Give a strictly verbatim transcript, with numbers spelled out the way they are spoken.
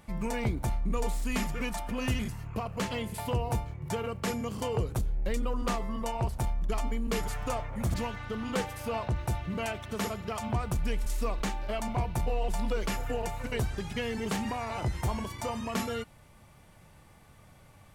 green, no seeds, bitch, please. Papa ain't soft, dead up in the hood. Ain't no love lost, got me mixed up. You drunk them licks up, mad cause I got my dick sucked and my balls licked. Forfeit, the game is mine. I'm gonna spell my name.